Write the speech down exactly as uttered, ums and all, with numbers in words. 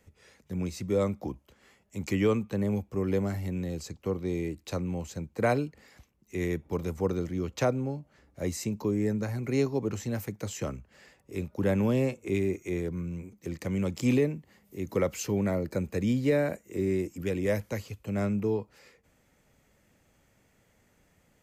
del municipio de Ancud. En Quellón tenemos problemas en el sector de Chadmo Central, eh, por desborde del río Chadmo. Hay cinco viviendas en riesgo, pero sin afectación. En Curanué, eh, eh, el camino a Quilen, eh, colapsó una alcantarilla eh, y Vialidad está gestionando